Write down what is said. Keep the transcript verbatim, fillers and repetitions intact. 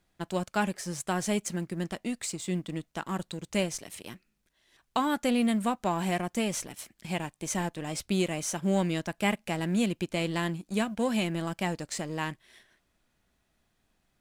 tuhatkahdeksansataaseitsemänkymmentäyksi syntynyttä Arthur Tesleffiä. Aatelinen vapaaherra Teslef herätti säätyläispiireissä huomiota kärkkäillä mielipiteillään ja boheemilla käytöksellään.